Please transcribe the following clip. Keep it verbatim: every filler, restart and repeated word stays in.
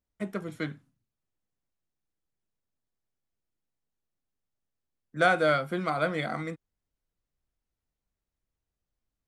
حته في الفيلم. لا ده فيلم عالمي يا عم.